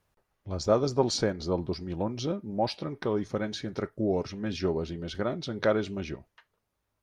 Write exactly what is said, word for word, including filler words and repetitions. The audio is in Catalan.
Les dades del cens del dos mil onze mostren que la diferència entre cohorts més joves i més grans encara és major.